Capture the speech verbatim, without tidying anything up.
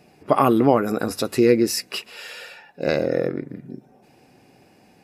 på allvar en, en strategisk eh,